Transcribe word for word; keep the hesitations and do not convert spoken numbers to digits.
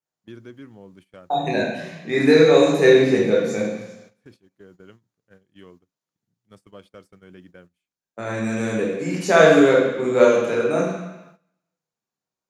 birde bir mi oldu şu an? Aynen. birde bir oldu. Tebrik ediyorum seni. Teşekkür ederim. Eee, iyi oldu. Nasıl başlarsan öyle gidermiş. Aynen öyle. İlk çağrı uygarlıklarından